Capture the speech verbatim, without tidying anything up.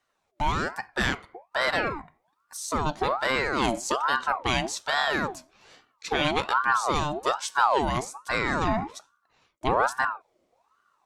Build up better. So prepare its signature being spelled. Try to Brazil digital U S dollars. The rest of